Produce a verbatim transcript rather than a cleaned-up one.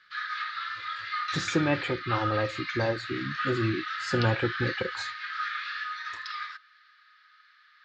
The symmetric normalized utilization is a symmetric matrix.